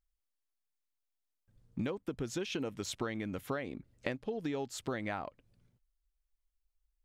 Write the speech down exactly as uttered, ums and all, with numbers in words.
Note the position of the spring in the frame and pull the old spring out.